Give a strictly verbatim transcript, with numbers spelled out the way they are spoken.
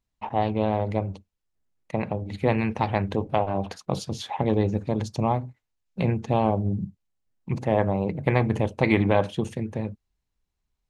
حاجة جامدة. كان قبل كده إن أنت عشان تبقى بتتخصص في حاجة زي الذكاء الاصطناعي، أنت بت... يعني كأنك بترتجل بقى، بتشوف أنت